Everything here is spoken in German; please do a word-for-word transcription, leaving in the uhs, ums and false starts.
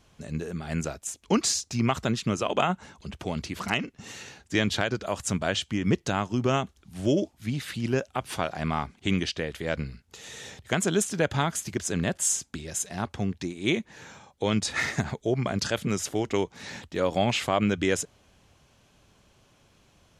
Ende im Einsatz. Und die macht dann nicht nur sauber und porentief rein, sie entscheidet auch zum Beispiel mit darüber, wo wie viele Abfalleimer hingestellt werden. Die ganze Liste der Parks, die gibt's im Netz, b s r punkt d e, und oben ein treffendes Foto, die orangefarbene B S